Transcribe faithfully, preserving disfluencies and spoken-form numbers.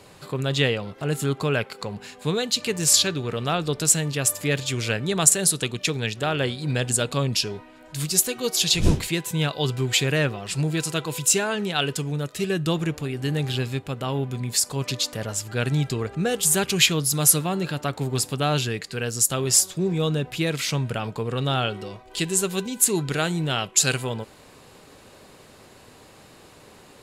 Taką nadzieją, ale tylko lekką. W momencie, kiedy zszedł Ronaldo, to sędzia stwierdził, że nie ma sensu tego ciągnąć dalej i mecz zakończył. dwudziestego trzeciego kwietnia odbył się rewanż. Mówię to tak oficjalnie, ale to był na tyle dobry pojedynek, że wypadałoby mi wskoczyć teraz w garnitur. Mecz zaczął się od zmasowanych ataków gospodarzy, które zostały stłumione pierwszą bramką Ronaldo. Kiedy zawodnicy ubrani na czerwono